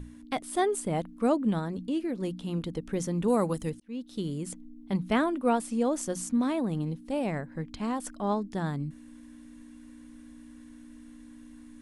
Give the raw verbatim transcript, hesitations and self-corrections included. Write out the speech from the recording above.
At sunset, Grognon eagerly came to the prison door with her three keys and found Graciosa smiling and fair, her task all done.